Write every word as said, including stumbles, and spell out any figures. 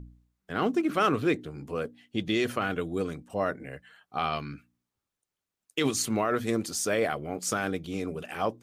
And I don't think he found a victim, but he did find a willing partner. Um, it was smart of him to say, I won't sign again without